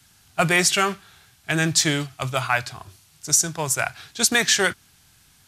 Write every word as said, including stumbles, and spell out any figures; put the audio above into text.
a bass drum, and then two of the high tom. It's as simple as that. Just make sure